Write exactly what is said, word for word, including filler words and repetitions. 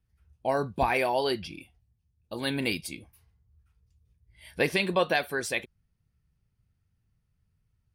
Our biology eliminates you. Like, think about that for a second.